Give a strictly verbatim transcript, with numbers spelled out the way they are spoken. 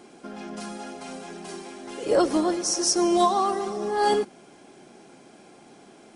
Your voice is warm and